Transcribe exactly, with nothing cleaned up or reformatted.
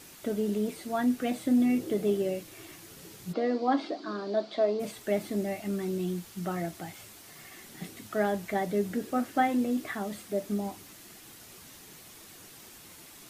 to release one prisoner to the year. There was a notorious prisoner, a man named Barabbas. As the crowd gathered before Pilate House that mo